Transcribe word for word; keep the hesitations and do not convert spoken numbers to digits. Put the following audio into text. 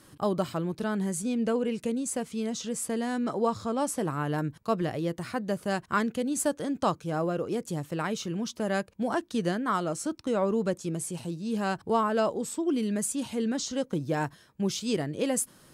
أوضح المطران هزيم دور الكنيسة في نشر السلام وخلاص العالم قبل أن يتحدث عن كنيسة انطاكيا ورؤيتها في العيش المشترك، مؤكدا على صدق عروبة مسيحييها وعلى أصول المسيح المشرقية، مشيرا إلى